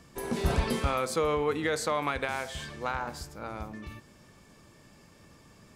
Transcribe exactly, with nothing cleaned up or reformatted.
Uh, so you guys saw my dash last. Um,